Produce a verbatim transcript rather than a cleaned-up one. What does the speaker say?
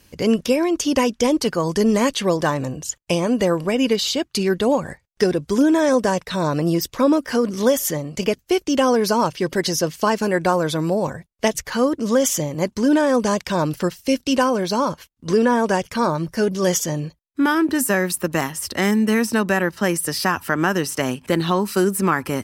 and guaranteed identical to natural diamonds. And they're ready to ship to your door. Go to Blue Nile dot com and use promo code LISTEN to get fifty dollars off your purchase of five hundred dollars or more. That's code LISTEN at Blue Nile dot com for fifty dollars off. Blue Nile dot com, code LISTEN. Mom deserves the best, and there's no better place to shop for Mother's Day than Whole Foods Market.